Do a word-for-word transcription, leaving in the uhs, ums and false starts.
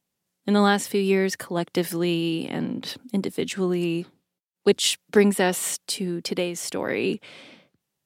in the last few years, collectively and individually, which brings us to today's story.